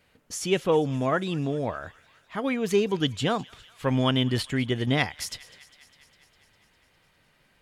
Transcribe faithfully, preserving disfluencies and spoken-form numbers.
C F O Marty Moore how he was able to jump from one industry to the next.